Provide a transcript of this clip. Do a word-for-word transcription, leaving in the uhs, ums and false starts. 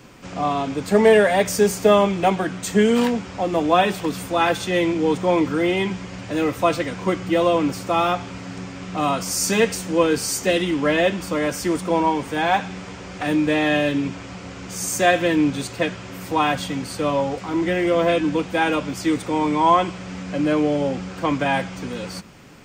Um, the Terminator X system number two on the lights was flashing, well, it was going green, and then it would flash like a quick yellow and stop. Uh, six was steady red, so I gotta see what's going on with that. And then seven just kept flashing, so I'm gonna go ahead and look that up and see what's going on, and then we'll come back to this.